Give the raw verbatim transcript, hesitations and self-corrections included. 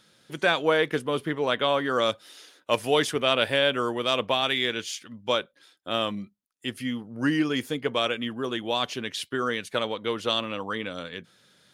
it that way because most people are like, oh, you're a, a voice without a head or without a body. And it's, but um, if you really think about it and you really watch and experience kind of what goes on in an arena, it